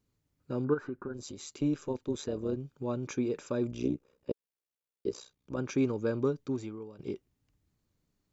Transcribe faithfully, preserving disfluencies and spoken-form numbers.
Number sequence IS T four two seven one three eight five G and date of birth IS one three November two Zero one eight